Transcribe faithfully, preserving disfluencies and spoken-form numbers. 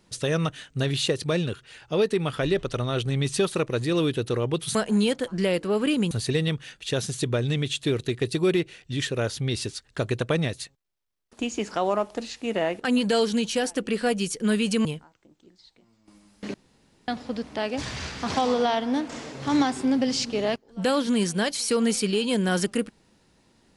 постоянно навещать больных. А в этой махалле патронажные медсестры проделывают эту работу. Нет для этого времени. С населением, в частности, больными четвертой категории, лишь раз в месяц. Как это понять? Они должны часто приходить, но, видимо, не. Должны знать все население на закреплении.